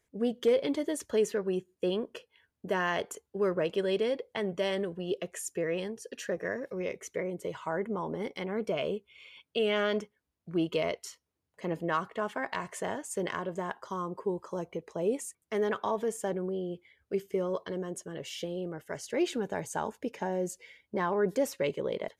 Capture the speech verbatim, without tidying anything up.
we get into this place where we think that we're regulated, and then we experience a trigger, or we experience a hard moment in our day, and we get kind of knocked off our axis and out of that calm, cool, collected place. And then all of a sudden we we feel an immense amount of shame or frustration with ourselves because now we're dysregulated.